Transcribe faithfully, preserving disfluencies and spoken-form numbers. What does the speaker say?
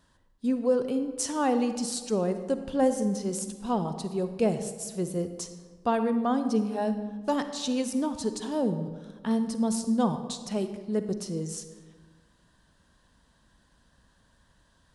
You will entirely destroy the pleasantest part of your guest's visit by reminding her that she is not at home and must not take liberties.